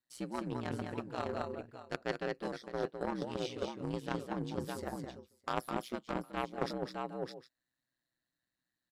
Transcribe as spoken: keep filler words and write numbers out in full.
Всего меня напрягало, так это то, что он еще не закончился, а с учетом того, что